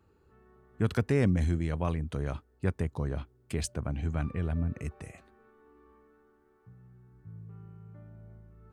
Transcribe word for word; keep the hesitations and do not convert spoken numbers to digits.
jotka teemme hyviä valintoja ja tekoja kestävän hyvän elämän eteen.